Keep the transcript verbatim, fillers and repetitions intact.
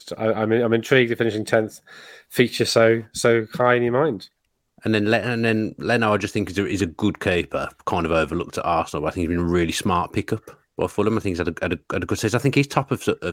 I, I'm I'm intrigued. Finishing tenth feature so so high in your mind. And then and then Leno, I just think is a, is a good keeper, kind of overlooked at Arsenal. But I think he's been a really smart pickup by Fulham. I think he's had a, had a, had a good season. I think he's top of, of